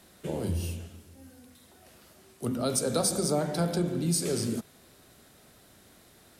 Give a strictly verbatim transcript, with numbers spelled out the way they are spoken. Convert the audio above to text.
euch. Und als er das gesagt hatte, blies er sie